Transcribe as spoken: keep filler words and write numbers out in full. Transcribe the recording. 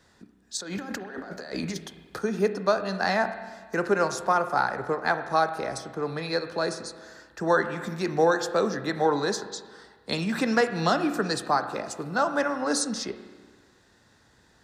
So you don't have to worry about that. You just put, hit the button in the app. It'll put it on Spotify. It'll put it on Apple Podcasts. It'll put it on many other places to where you can get more exposure, get more listens. And you can make money from this podcast with no minimum listenership.